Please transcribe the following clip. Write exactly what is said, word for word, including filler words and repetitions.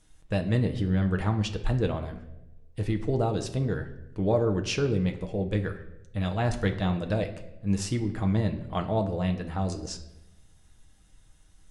That minute he remembered how much depended on him. If he pulled out his finger, the water would surely make the hole bigger, and at last break down the dike, and the sea would come in on all the land and houses.